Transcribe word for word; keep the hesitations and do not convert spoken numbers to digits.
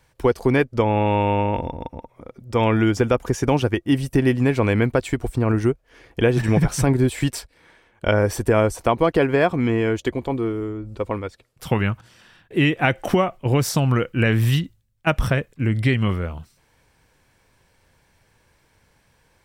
Pour être honnête, dans, dans le Zelda précédent, j'avais évité les linettes, j'en avais même pas tué pour finir le jeu. Et là, j'ai dû m'en faire cinq de suite. Euh, c'était, c'était un peu un calvaire, mais euh, j'étais content de, d'avoir le masque. Trop bien. Et à quoi ressemble la vie après le game over ?